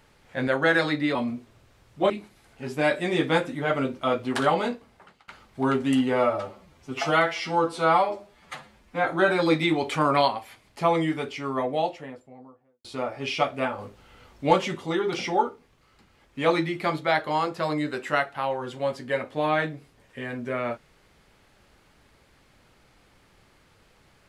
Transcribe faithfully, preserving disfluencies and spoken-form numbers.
And the red L E D, um, what is that in the event that you have an, a derailment where the, uh, the track shorts out, that red L E D will turn off, telling you that your uh, wall transformer has, uh, has shut down. Once you clear the short, the L E D comes back on, telling you that track power is once again applied, and uh,